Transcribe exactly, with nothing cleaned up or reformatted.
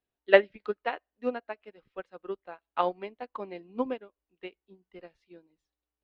La dificultad de un ataque de fuerza bruta aumenta con el número de iteraciones.